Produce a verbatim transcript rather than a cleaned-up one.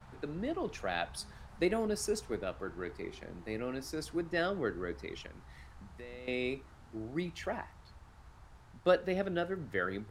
The middle traps, they don't assist with upward rotation. They don't assist with downward rotation. They retract. But they have another very important